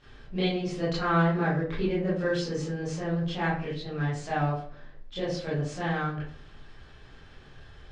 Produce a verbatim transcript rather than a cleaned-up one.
Many's the time I repeated the verses in the seventh chapter to myself, just for the sound.